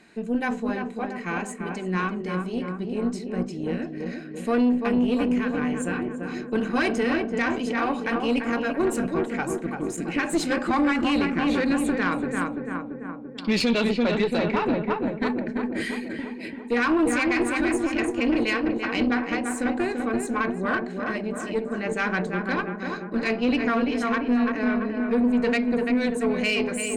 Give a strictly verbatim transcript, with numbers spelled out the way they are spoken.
Im wundervollen Podcast mit dem Namen Der Weg beginnt bei dir von Angelika Reiser. Und heute darf ich auch Angelika bei uns im Podcast begrüßen. Herzlich willkommen, Angelika. Schön, dass du da bist. Wie schön, dass ich bei dir sein kann. Wir haben uns ja ganz kürzlich erst kennengelernt im Vereinbarkeitszirkel von Smart Work, initiiert von der Sarah Drücker. Und Angelika und ich hatten ähm, irgendwie direkt gefühlt so, hey, das